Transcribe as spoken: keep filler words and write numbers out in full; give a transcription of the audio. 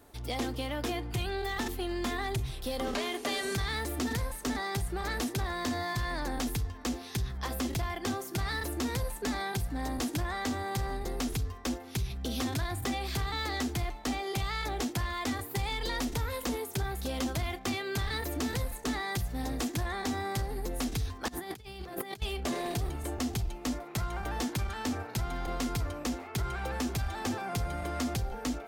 Ya no quiero que tenga final. Quiero verte más, más, más, más, más. Acercarnos más, más, más, más, más. Y jamás dejar de pelear para hacer las paces más. Quiero verte más, más, más, más, más. Más de ti, más de mí, más.